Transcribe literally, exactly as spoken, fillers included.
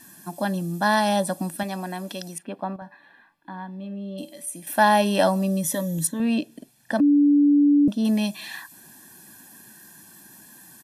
zinakuwa ni mbaya za kumfanya mwanamke ajisikie kwamba uh, mimi sifai au mimi sio mzuri kama wengine.